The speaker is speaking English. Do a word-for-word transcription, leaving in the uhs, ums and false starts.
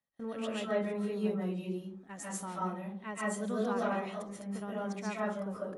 And what shall I bring for you, my beauty? Asked the father, as his little daughter helped him put on his traveling cloak.